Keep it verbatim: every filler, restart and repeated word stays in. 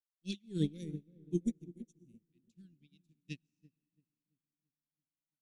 While you were away, the wicked witch came and turned me into this.